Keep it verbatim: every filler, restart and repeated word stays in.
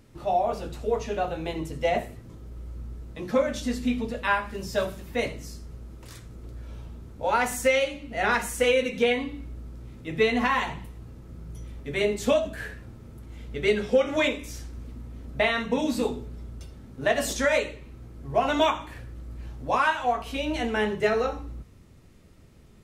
cars or tortured other men to death, encouraged his people to act in self-defense. Oh, I say, and I say it again, you've been had, you've been took, you've been hoodwinked, bamboozled, led astray, run amok. Why are King and Mandela